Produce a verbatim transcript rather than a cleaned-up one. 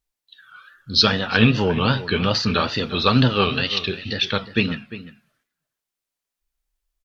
Seine Einwohner genossen dafür besondere Rechte in der Stadt Bingen.